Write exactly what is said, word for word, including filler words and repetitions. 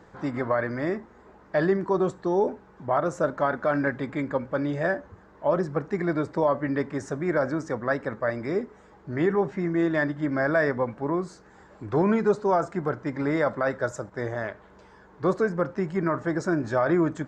के बारे में एलिम्को दोस्तों भारत सरकार का अंडरटेकिंग कंपनी है और इस भर्ती के लिए दोस्तों आप इंडिया के सभी राज्यों से अप्लाई कर पाएंगे। मेल व फीमेल यानी कि महिला एवं पुरुष दोनों ही दोस्तों आज की भर्ती के लिए अप्लाई कर सकते हैं। दोस्तों इस भर्ती की नोटिफिकेशन जारी हो चुकी